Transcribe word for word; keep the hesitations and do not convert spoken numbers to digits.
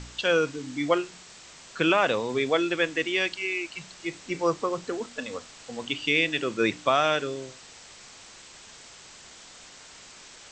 Pucha, igual, claro, igual dependería qué, qué, qué tipo de juegos te gustan igual. Como qué género, de disparo.